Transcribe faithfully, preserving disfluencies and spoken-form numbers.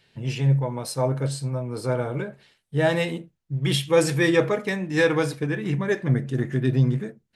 hijyenik olmaz, sağlık açısından da zararlı. Yani bir vazifeyi yaparken diğer vazifeleri ihmal etmemek gerekiyor dediğin gibi.